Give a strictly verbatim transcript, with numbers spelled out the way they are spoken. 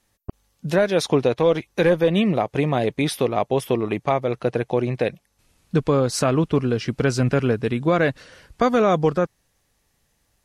Dragi ascultători, revenim la prima epistolă a apostolului Pavel către Corinteni. După saluturile și prezentările de rigoare, Pavel a abordat